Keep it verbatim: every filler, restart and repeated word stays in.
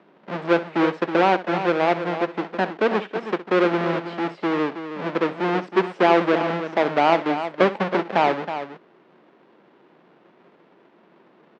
um desafio, você falou, ah, congelado, um desafio. Cara, todo acho que o setor alimentício no Brasil, em especial de alimentos saudáveis, é complicado.